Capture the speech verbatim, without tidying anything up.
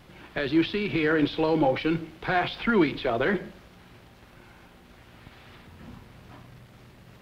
as you see here in slow motion, pass through each other.